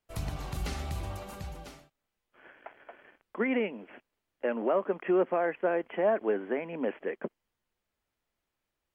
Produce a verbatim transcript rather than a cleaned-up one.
Greetings, and welcome to a Fireside Chat with Zany Mystic.